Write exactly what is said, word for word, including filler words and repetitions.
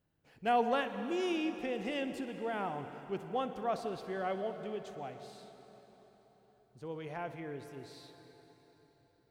Now let me pin him to the ground with one thrust of the spear. I won't do it twice. And so what we have here is this